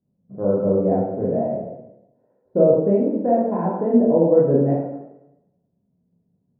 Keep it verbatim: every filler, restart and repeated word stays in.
Virgo yesterday. So things that happened over the next